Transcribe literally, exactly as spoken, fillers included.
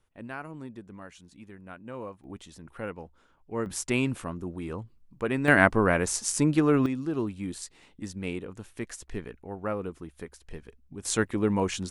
And not only did the Martians either not know of, which is incredible, or abstain from the wheel, but in their apparatus singularly little use is made of the fixed pivot or relatively fixed pivot, with circular motions